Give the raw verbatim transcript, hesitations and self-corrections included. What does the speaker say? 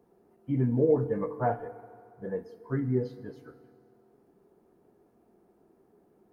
even more Democratic than its previous district.